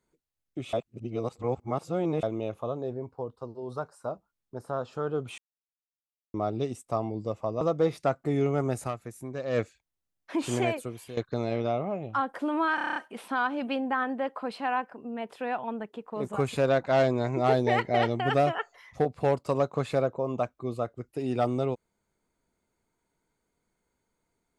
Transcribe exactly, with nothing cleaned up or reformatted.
Üç ay bir Glassrof masa oyunu gelmeye falan evin portalı uzaksa mesela şöyle bir şey ihtimalle İstanbul'da falan da beş dakika yürüme mesafesinde ev. Şimdi Şey metrobüse yakın evler var ya. aklıma sahibinden de koşarak metroya on dakika E, uzaklıkta. Koşarak aynen aynen aynen. Bu da po portala koşarak on dakika uzaklıkta ilanlar